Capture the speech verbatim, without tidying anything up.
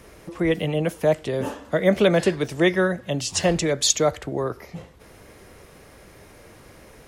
inappropriate and ineffective, are implemented with rigor and tend to obstruct work.